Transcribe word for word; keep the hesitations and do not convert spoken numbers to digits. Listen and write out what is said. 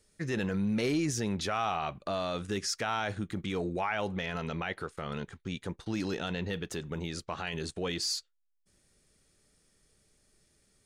did an amazing job of this guy who can be a wild man on the microphone and be completely uninhibited when he's behind his voice